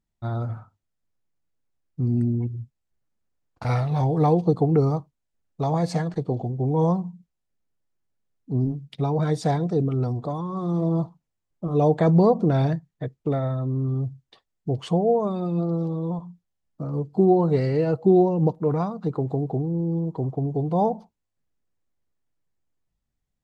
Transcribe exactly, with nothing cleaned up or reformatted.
À, ừm, à lẩu lẩu thì cũng được, lẩu hải sản thì cũng cũng cũng ngon. Ừ. Lẩu hải sản thì mình lần có ờ, lẩu cá bớp nè, hoặc là ừm, một số ờ, ờ, cua ghẹ cua mực đồ đó thì cũng cũng cũng cũng cũng cũng tốt.